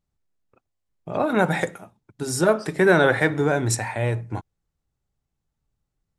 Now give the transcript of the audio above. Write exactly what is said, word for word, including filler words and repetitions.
اه انا بحب بالظبط كده، انا بحب بقى مساحات.